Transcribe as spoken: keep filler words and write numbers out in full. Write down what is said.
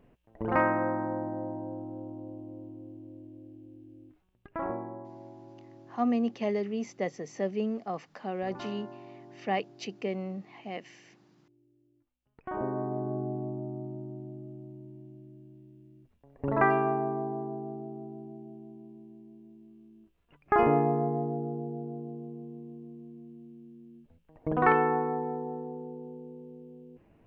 How many calories does a serving of Karaage Fried Chicken have?